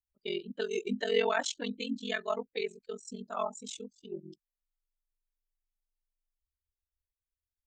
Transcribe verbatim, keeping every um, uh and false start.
Ok, então e então eu acho que eu entendi agora o peso que eu sinto ao assistir o filme.